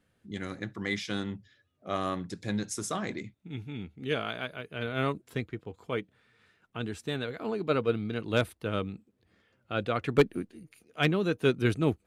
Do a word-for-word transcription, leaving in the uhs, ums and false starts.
you know, information um, dependent society. Mm-hmm. Yeah, I, I, I don't think people quite understand that. I only got about, about a minute left, um, uh, Doctor, but I know that the, there's no